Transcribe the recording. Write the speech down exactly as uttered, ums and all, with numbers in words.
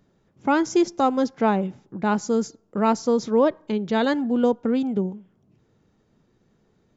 Francis Thomas Drive Russels Russels Road and Jalan Buloh Perindu